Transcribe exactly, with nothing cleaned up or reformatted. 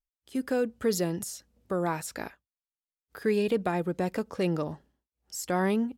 Q-Code presents Borrasca, created by Rebecca Klingel, starring